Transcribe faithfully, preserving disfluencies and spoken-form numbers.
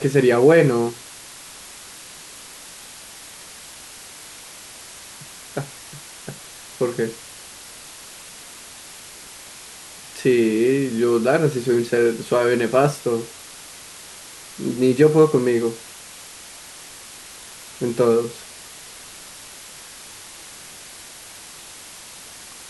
Que sería bueno. ¿Por qué? Sí, yo la verdad sí soy un ser suave nefasto. Ni yo puedo conmigo, en todos.